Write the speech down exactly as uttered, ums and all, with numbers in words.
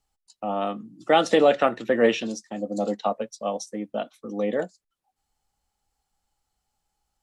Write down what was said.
Um, ground state electron configuration is kind of another topic, so I'll save that for later.